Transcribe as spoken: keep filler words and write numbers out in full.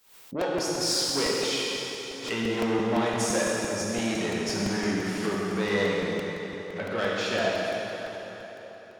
What was the switch in your mindset that was needed to move from being a great chef